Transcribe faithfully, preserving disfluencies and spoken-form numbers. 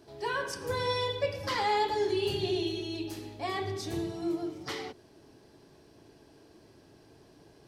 God's great big family and the truth.